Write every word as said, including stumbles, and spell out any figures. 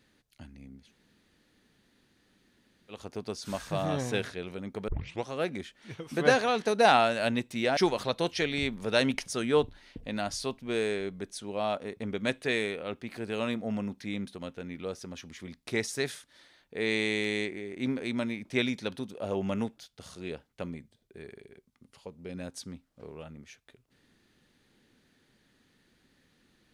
אני... לחטות הסמך השכל, ואני מקבל משלוח הרגש. בדרך כלל, אתה יודע, הנטייה... שוב, החלטות שלי, ודאי מקצועיות, הן נעשות בצורה... הן באמת על פי קריטריונים אומנותיים, זאת אומרת, אני לא אעשה משהו בשביל כסף. אם, אם אני... תהיה לי התלבטות, האומנות תכריע, תמיד. לפחות בעיני עצמי, אולי אני משקר.